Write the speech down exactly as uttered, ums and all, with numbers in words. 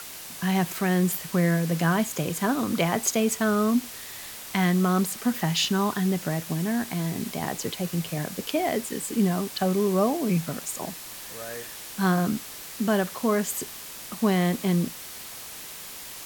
I have friends where the guy stays home. Dad stays home, and mom's the professional and the breadwinner, and dads are taking care of the kids. It's, you know, total role reversal. Right. Um, but of course, when, and